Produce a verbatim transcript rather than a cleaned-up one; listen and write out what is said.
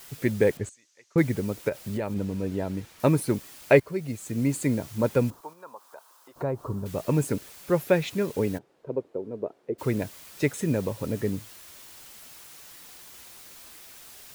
feedback asi ꯑꯩꯈꯣꯏꯒꯤꯗꯃꯛꯇ ꯌꯥꯝꯅ ꯃꯃꯜ ꯌꯥꯝꯃꯤ ꯑꯃꯁꯨꯡ ꯑꯩꯈꯣꯏꯒꯤ ꯁꯤꯟꯃꯤꯁꯤꯡꯅ ꯃꯇꯝ ꯄꯨꯝꯅꯃꯛꯇ ꯏꯀꯥꯏ ꯈꯨꯝꯅꯕ ꯑꯃꯁꯨꯡ ꯄ꯭ꯔꯣꯐꯦꯁꯅꯦꯜ ꯑꯣꯏꯅ ꯊꯕꯛ ꯇꯧꯅꯕ ꯑꯩꯈꯣꯏꯅ ꯆꯦꯛꯁꯤꯟꯅꯕ ꯍꯣꯠꯅꯒꯅꯤ꯫